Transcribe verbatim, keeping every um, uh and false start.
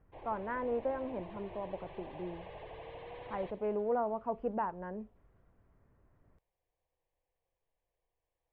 ก่อนหน้านี้ก็ยังเห็นทำตัวปกติดีใครจะไปรู้เราว่าเขาคิดแบบนั้น